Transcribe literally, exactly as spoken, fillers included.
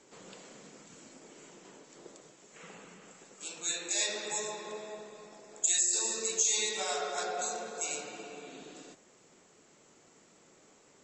In quel tempo Gesù diceva a tutti: